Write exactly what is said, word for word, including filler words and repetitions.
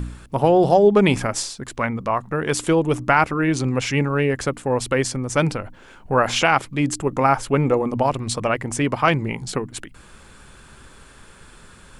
The whole hull beneath us, explained the doctor, is filled with batteries and machinery except for a space in the center, where a shaft leads to a glass window in the bottom so that I can see behind me, so to speak.